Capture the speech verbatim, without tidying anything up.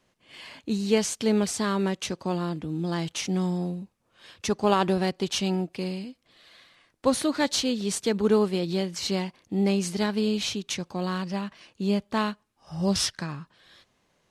Jestli mlsáme čokoládu mléčnou, čokoládové tyčinky, posluchači jistě budou vědět, že nejzdravější čokoláda je ta hořká.